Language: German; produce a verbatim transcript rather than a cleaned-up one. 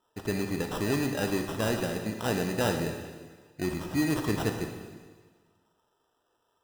ist der Motivation in also zwei Seiten einer Medaille. Wo die Führungskonzepte